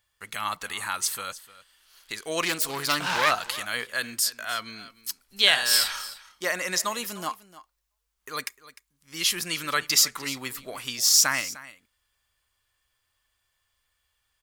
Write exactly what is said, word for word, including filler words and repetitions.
regard that he has for his audience or his own work, you know, and um, yes, uh, yeah, and, and it's not even that, like, like the issue isn't even that I disagree with what he's saying.